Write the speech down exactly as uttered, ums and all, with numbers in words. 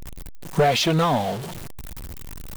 rationale,